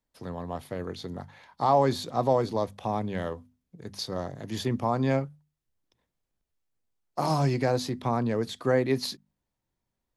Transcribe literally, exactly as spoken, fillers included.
Definitely one of my favorites. And I always, I've always loved Ponyo. It's, uh, have you seen Ponyo? Oh, you got to see Ponyo. It's great. It's